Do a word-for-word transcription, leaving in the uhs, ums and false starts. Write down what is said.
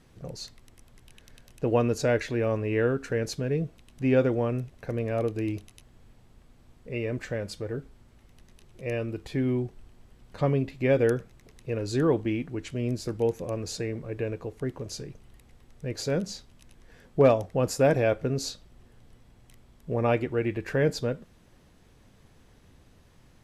else. The one that's actually on the air transmitting, the other one coming out of the A M transmitter, and the two coming together in a zero beat, which means they're both on the same identical frequency. Make sense? Well, once that happens, when I get ready to transmit,